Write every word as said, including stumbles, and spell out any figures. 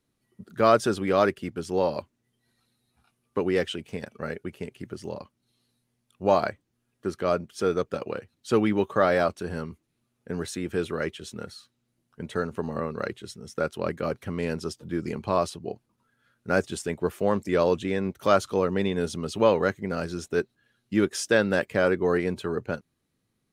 God says we ought to keep his law, but we actually can't, right? We can't keep his law. Why? Because God set it up that way. So we will cry out to him and receive his righteousness and turn from our own righteousness. That's why God commands us to do the impossible. And I just think Reformed theology and classical Arminianism as well recognizes that you extend that category into repentance.